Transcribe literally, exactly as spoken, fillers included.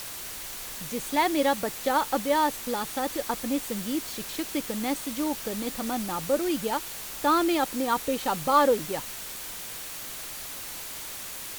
जिसलै मेरा बच्चा अभ्यास क्लासा च अपने संगीत शिक्षक दे कन्नै सैह्योग करने थमां नाबर होई गेआ तां में अपने आपे शा बाह्‌र होई गेआ।